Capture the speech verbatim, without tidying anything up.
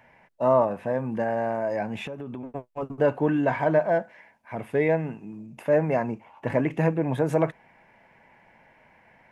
اه فاهم ده. يعني الشادو دموع ده كل حلقة حرفيا، فاهم يعني، تخليك تحب المسلسل.